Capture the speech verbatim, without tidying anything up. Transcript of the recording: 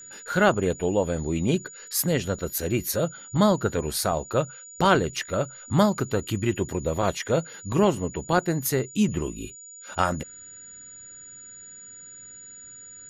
Храбрият оловен войник, снежната царица, малката русалка, палечка, малката кибритопродавачка, грозното патенце и други. А